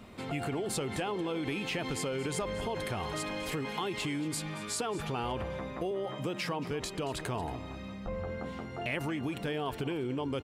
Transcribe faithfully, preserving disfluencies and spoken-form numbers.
You can also download each episode as a podcast through iTunes, SoundCloud, or the trumpet dot com. Every weekday afternoon on the